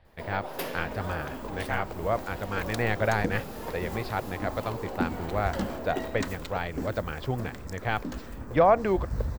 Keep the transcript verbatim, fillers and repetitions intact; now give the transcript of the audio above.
นะครับอาจจะมานะครับหรือว่าอาจจะมาแน่ๆก็ได้นะแต่ยังไม่ชัดนะครับก็ต้องติดตามดูว่าจะเป็นอย่างไรหรือว่าจะมาช่วงไหนนะครับย้อนดู